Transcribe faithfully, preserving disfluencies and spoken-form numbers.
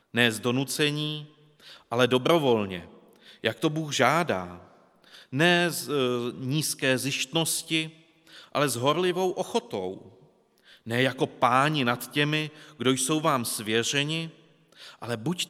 Ne z donucení, ale dobrovolně, jak to Bůh žádá. Ne z nízké zištnosti, ale s horlivou ochotou. Ne jako páni nad těmi, kdo jsou vám svěřeni, ale buďte